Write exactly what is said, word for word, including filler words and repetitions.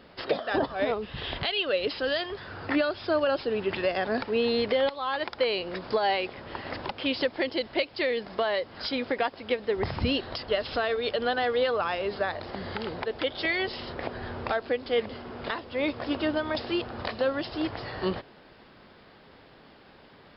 Skip that part. Anyway, so then we also, what else did we do today, Anna? We did a lot of things, like Keisha printed pictures, but she forgot to give the receipt. Yes, so I re and then I realized that mm-hmm. the pictures are printed after you give them receipt, the receipt. Mm.